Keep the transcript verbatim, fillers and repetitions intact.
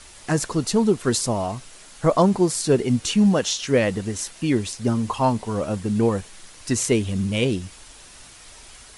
As Clotilda foresaw, her uncle stood in too much dread of this fierce young conqueror of the north to say him nay.